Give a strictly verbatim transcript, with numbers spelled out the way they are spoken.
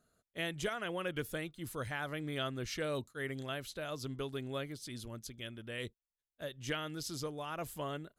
And, John, I wanted to thank you for having me on the show, Creating Lifestyles and Building Legacies, once again today. Uh, John, this is a lot of fun.